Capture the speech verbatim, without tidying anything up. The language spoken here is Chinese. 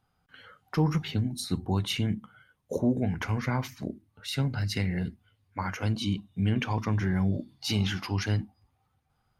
周之平，字伯清，湖广长沙府湘潭县人，马传吉，明朝政治人物、进士出身。